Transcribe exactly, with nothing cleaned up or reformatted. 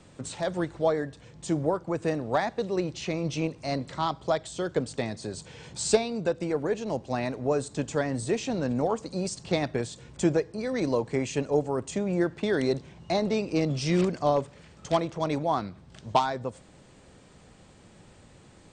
have required to work within rapidly changing and complex circumstances, saying that the original plan was to transition the Northeast campus to the Erie location over a two-year period ending in June of twenty twenty-one. By the